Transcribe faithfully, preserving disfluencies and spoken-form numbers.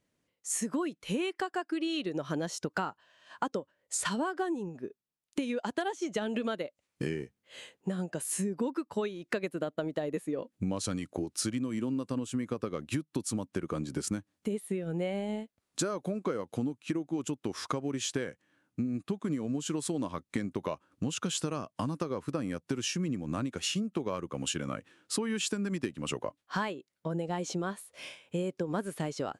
すごい低価格リールの話とか、あとサワガニングっていう新しいジャンルまで、ええ、なんかすごく濃いいっかげつだったみたいですよ。まさにこう釣りのいろんな楽しみ方がギュッと詰まってる感じですね。ですよね。じゃあ今回はこの記録をちょっと深掘りして、うん、特に面白そうな発見とか、もしかしたらあなたが普段やってる趣味にも何かヒントがあるかもしれない、そういう視点で見ていきましょうか。はい、お願いします。えーとまず最初は